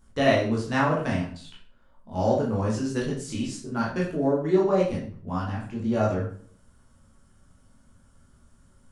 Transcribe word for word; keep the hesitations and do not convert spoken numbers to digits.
Day was now advanced. All the noises that had ceased the night before reawakened, one after the other.